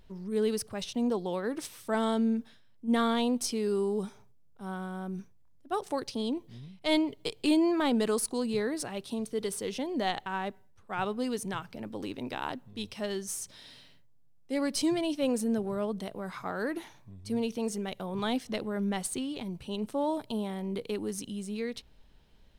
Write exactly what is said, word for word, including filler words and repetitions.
really was questioning the Lord from nine to um, about fourteen. Mm-hmm. And in my middle school years, I came to the decision that I probably was not going to believe in God mm-hmm. because there were too many things in the world that were hard, mm-hmm. too many things in my own life that were messy and painful, and it was easier to